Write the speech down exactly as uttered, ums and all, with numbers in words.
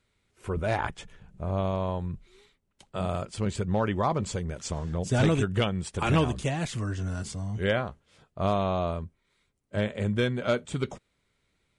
for that. Um, uh, somebody said Marty Robbins sang that song. Don't See, take your the, guns to I town. know the Cash version of that song. Yeah. Uh, and, and then uh, to the